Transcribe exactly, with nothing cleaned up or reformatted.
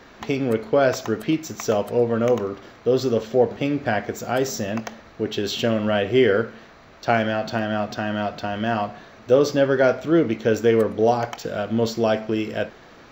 ping request repeats itself over and over. Those are the four ping packets I sent, which is shown right here. Timeout, timeout, timeout, timeout. Those never got through because they were blocked uh, most likely at